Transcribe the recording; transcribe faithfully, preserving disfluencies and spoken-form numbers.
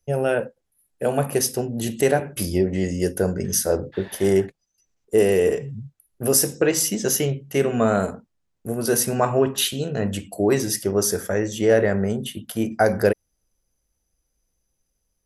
ela é uma questão de terapia, eu diria também, sabe? Porque é, você precisa, assim, ter uma, vamos dizer assim, uma rotina de coisas que você faz diariamente que